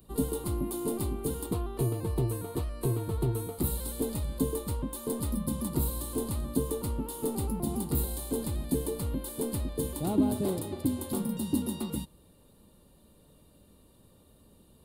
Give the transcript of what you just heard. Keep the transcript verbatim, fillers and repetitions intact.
क्या बात है।